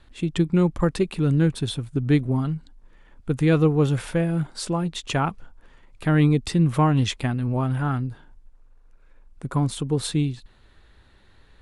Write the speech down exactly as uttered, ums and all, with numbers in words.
She took no particular notice of the big one, but the other was a fair, slight chap, carrying a tin varnish can in one hand. The constable ceased.